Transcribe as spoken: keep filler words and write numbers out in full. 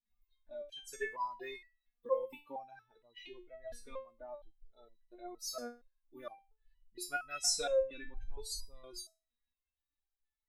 předsedy vlády pro výkon dalšího premiérského mandátu, kterého se ujal. My jsme dnes měli možnost